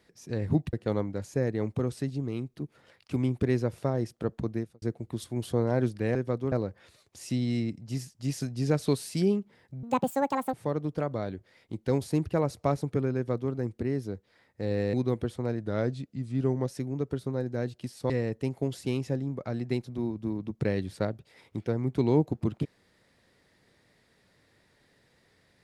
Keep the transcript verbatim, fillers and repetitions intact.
É, Rupia, que é o nome da série, é um procedimento que uma empresa faz para poder fazer com que os funcionários dela, elevador dela, se des- des- desassociem da pessoa que elas são fora do trabalho. Então, sempre que elas passam pelo elevador da empresa, é, mudam a personalidade e viram uma segunda personalidade que só é, tem consciência ali, emba- ali dentro do, do, do prédio, sabe? Então é muito louco porque